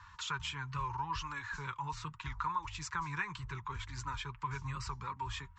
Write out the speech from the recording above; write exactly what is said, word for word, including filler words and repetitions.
trzeć do różnych osób kilkoma uściskami ręki, tylko jeśli zna się odpowiednie osoby albo się